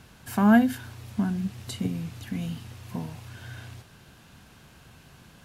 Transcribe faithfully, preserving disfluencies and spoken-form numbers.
five, one, two, three, four,